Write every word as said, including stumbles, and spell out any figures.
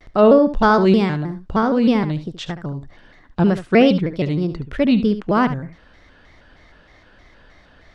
"Oh, Pollyanna, Pollyanna," he chuckled, "I'm afraid you're getting into pretty deep water."